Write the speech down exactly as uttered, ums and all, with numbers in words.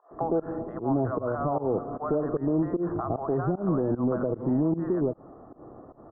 Hemos trabajado fuertemente apoyando en lo pertinente